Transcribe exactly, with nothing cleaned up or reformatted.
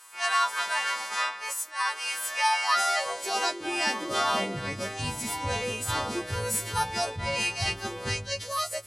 You'll lose love your being and completely closet.